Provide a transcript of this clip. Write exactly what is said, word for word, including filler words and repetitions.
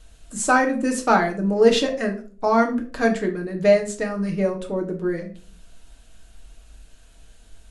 the sight of this fire, the militia and armed countrymen advanced down the hill toward the bridge.